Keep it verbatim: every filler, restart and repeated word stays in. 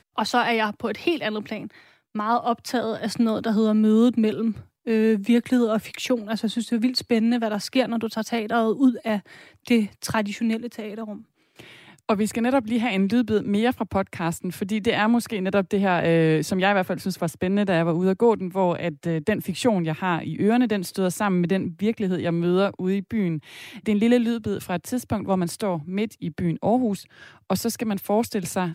Og så er jeg på et helt andet plan meget optaget af sådan noget, der hedder mødet mellem øh, virkelighed og fiktion. Altså jeg synes, det er vildt spændende, hvad der sker, når du tager teateret ud af det traditionelle teaterrum. Og vi skal netop lige have en lydbid mere fra podcasten, fordi det er måske netop det her, øh, som jeg i hvert fald synes var spændende, da jeg var ude at gå den, hvor at øh, den fiktion, jeg har i ørerne, den støder sammen med den virkelighed, jeg møder ude i byen. Det er en lille lydbid fra et tidspunkt, hvor man står midt i byen Aarhus, og så skal man forestille sig,